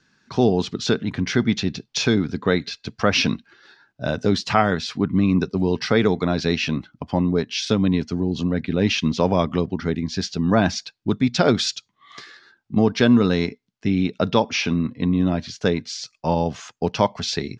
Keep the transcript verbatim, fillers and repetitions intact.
cause, but certainly contributed to the Great Depression. Uh, those tariffs would mean that the World Trade Organization, upon which so many of the rules and regulations of our global trading system rest, would be toast. More generally, the adoption in the United States of autocracy